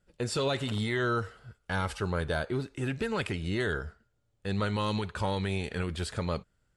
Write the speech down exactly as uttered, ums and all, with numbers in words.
And so like a year after my dad, it was, it had been like a year, and my mom would call me and it would just come up,